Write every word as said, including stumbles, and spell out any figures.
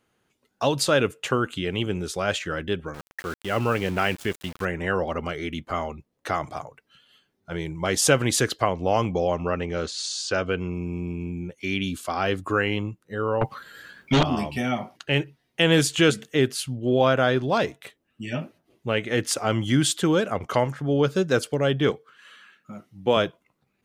outside of turkey, and even this last year I did run turkey, I'm running a nine fifty grain arrow out of my eighty pound compound. I mean, my seventy-six pound longbow, I'm running a seven eighty-five grain arrow. Holy um, cow. And, and it's just, it's what I like. Yeah. Like it's, I'm used to it. I'm comfortable with it. That's what I do. Huh. But